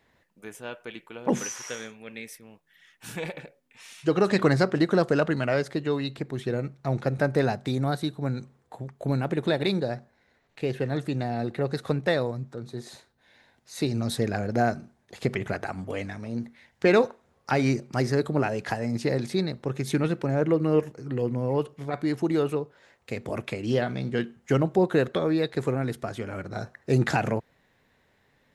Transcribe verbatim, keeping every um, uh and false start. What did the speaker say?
de esa película me parece Uf, también buenísimo. yo creo que con esa película fue la primera vez que yo vi que pusieran a un cantante latino así como en, co- como en una película gringa, que suena al final, creo que es Conteo, entonces, sí, no sé, la verdad, es que película tan buena, men. Pero ahí, ahí se ve como la decadencia del cine, porque si uno se pone a ver los nuevos, los nuevos Rápido y Furioso, qué porquería, men. Yo, yo no puedo creer todavía que fueron al espacio, la verdad, en carro.